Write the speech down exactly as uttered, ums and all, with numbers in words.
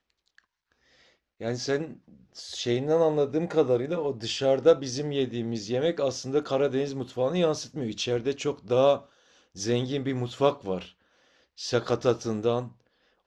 Yani sen şeyinden anladığım kadarıyla o dışarıda bizim yediğimiz yemek aslında Karadeniz mutfağını yansıtmıyor. İçeride çok daha zengin bir mutfak var. Sakatatından,